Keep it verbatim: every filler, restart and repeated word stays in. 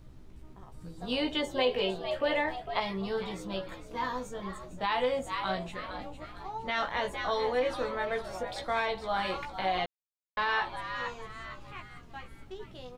You just make a Twitter and you'll just make thousands. That is untrue. Now, as always, remember to subscribe, like, and... Uh, by speaking